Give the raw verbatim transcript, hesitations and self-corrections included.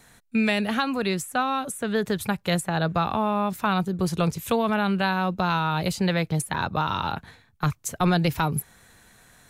Men han bor i U S A, så vi typ snackade så här och bara, ah, fan att vi bor så långt ifrån varandra, och bara, jag kände verkligen så här bara att ja, men det fanns